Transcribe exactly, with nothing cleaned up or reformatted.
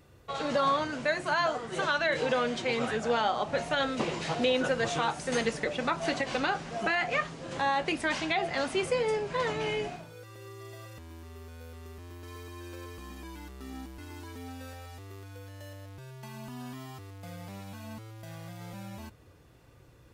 Udon. There's uh, some other udon chains as well. I'll put some names of the shops in the description box, so check them out. But yeah, uh, thanks for watching, guys, and I'll see you soon. Bye!